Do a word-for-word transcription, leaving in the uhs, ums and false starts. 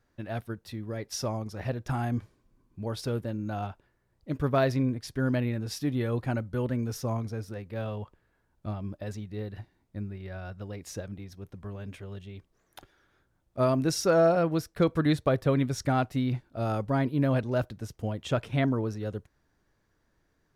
an effort to write songs ahead of time, more so than uh, improvising, experimenting in the studio, kind of building the songs as they go, um, as he did in the uh, the late seventies with the Berlin Trilogy. Um, this uh, was co-produced by Tony Visconti. Uh, Brian Eno had left at this point. Chuck Hammer was the other